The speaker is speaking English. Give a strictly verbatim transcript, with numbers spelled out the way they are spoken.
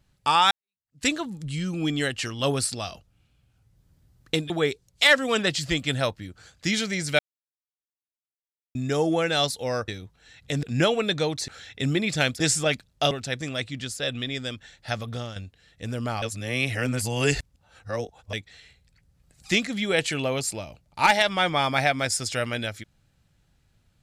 I think of you when you're at your lowest low. In the way everyone that you think can help you. These are these values no one else or to, and no one to go to. And many times this is like other type thing, like you just said. Many of them have a gun in their mouths and they ain't hearing this list. Or like, think of you at your lowest low. I have my mom, I have my sister, I have my nephew.